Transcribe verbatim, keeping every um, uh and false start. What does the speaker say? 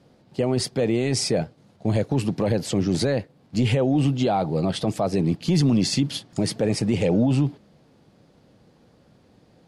que é uma experiência com recursos do Projeto São José de reuso de água. Nós estamos fazendo em quinze municípios uma experiência de reuso